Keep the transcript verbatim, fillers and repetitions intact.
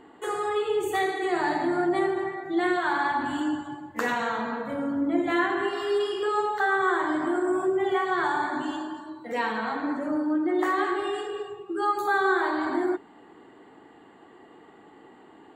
तोरी सत्य धुन लागी, राम धुन लागी, गोपाल धुन लागी, राम धुन लागी, गोपाल धुन।